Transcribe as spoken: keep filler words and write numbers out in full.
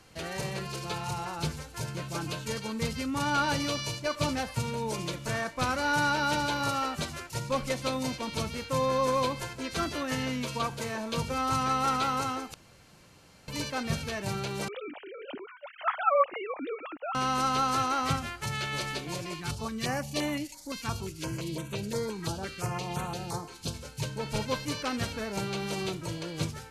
E quando chega o mês de maio, eu começo a me preparar, porque sou um compositor e canto em qualquer lugar. Fica me esperando, porque eles já conhecem o sacudir do meu maracá. O povo fica me esperando,